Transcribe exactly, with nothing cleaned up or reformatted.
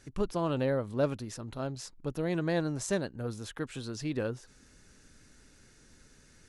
He puts on an air of levity sometimes, but there ain't a man in the Senate knows the Scriptures as he does.